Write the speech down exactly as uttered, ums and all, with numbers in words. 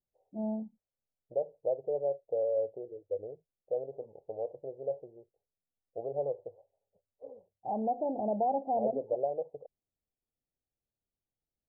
مم. بس بعد كده بقى ت- تقلي البانيه، تعملي في البقسماط وتنزليها في الزيت، وبالهنا والشفا. عامة أنا بعرف عايزة أعملها. تدلعي نفسك.